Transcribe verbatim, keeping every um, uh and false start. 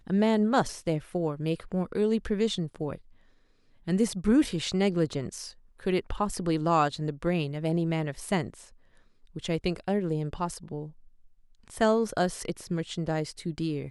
A man must, therefore, make more early provision for it. And this brutish negligence, could it possibly lodge in the brain of any man of sense, which I think utterly impossible, sells us its merchandise too dear.